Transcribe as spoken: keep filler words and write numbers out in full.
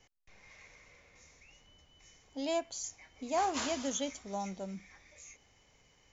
лепс я уеду жить в лондон